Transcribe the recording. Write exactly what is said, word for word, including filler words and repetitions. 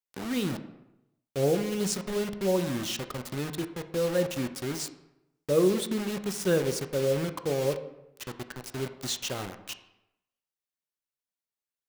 three. All municipal employees shall continue to fulfill their duties. Those who leave the service of their own accord shall be considered discharged.